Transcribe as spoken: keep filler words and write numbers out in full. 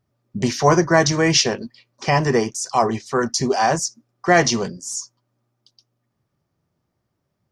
Before the graduation, candidates are referred to as graduands.